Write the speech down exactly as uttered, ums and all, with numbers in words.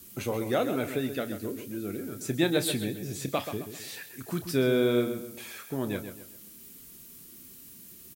Je regarde ma Fly Carlito, je suis désolé. C'est bien de l'assumer, c'est parfait. Écoute, euh, comment dire ?